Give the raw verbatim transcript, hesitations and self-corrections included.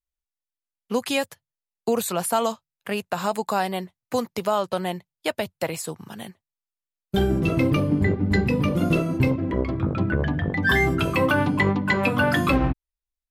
Lukijat Ursula Salo, Riitta Havukainen, Puntti Valtonen ja Petteri Summanen.